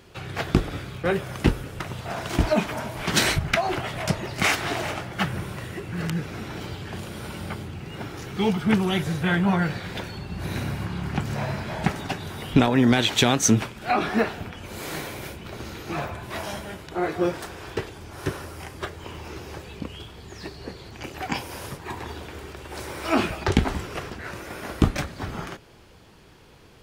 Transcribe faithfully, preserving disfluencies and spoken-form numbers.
Ready? Going between the legs is very hard. Not when you're Magic Johnson. Oh. Alright, Cliff.